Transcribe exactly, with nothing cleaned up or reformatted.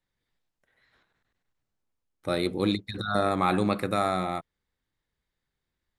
طيب قول لي كده معلومة كده.